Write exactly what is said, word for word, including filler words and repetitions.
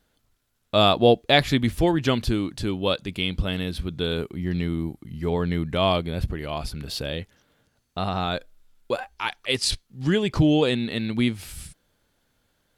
Uh, well, actually, before we jump to, to what the game plan is with the your new your new dog, that's pretty awesome to say. Uh, I, it's really cool, and, and we've